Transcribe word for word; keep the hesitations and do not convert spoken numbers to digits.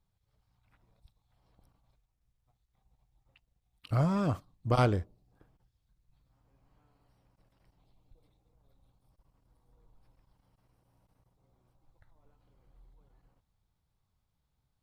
Ah, vale.